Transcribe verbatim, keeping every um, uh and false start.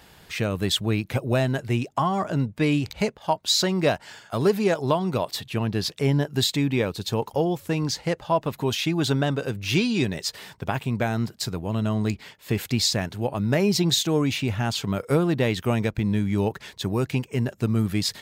Show this week when the R and B hip-hop singer Olivia Longot joined us in the studio to talk all things hip-hop. Of course, she was a member of G-Unit, the backing band to the one and only fifty cent. What amazing story she has from her early days growing up in New York to working in the movies